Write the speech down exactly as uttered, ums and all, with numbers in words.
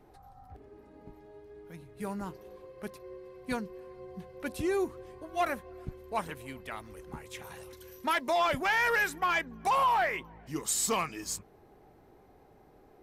You're not, but you're, but you, what have, what have you done with my child? My boy, where is my boy? Your son is